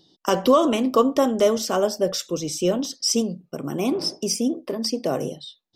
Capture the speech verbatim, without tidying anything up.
Actualment compta amb deu sales d'exposicions, cinc permanents i cinc transitòries.